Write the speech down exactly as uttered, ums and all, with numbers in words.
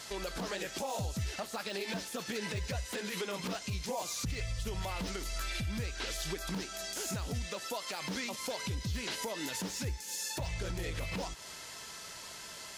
on the permanent pause. I'm socking they nuts up in their guts and leaving them bloody draws. Skip to my loot, niggas with me. Now who the fuck I be? A fucking G from the six. Fuck a nigga, fuck.